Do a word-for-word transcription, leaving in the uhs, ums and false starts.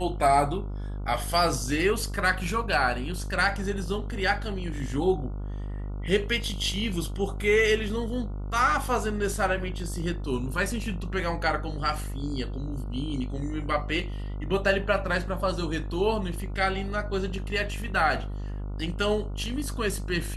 voltado a fazer os craques jogarem. E os craques, eles vão criar caminhos de jogo repetitivos, porque eles não vão estar tá fazendo necessariamente esse retorno. Não faz sentido tu pegar um cara como Rafinha, como Vini, como o Mbappé e botar ele para trás para fazer o retorno e ficar ali na coisa de criatividade. Então, times com esse perfil